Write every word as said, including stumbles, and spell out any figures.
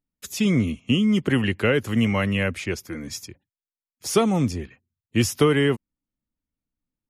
в тени и не привлекает внимания общественности. В самом деле, история